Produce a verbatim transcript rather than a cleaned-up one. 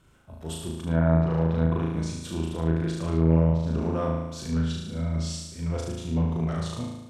A postupně trvalo to několik měsíců, z toho vykrystalizovala vlastně dohoda s, invest, s investiční bankou Erasco.